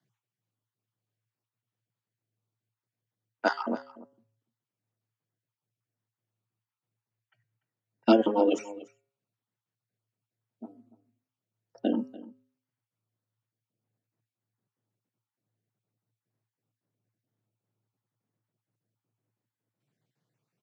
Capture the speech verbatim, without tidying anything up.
Tamam olur. Tamam.